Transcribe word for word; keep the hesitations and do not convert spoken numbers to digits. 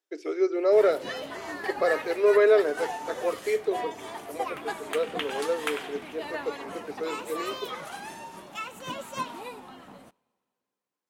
episodios de una hora, que para hacer novela la neta está cortito, porque estamos acostumbrados a novelas de trescientos, cuatrocientos episodios, quince minutos.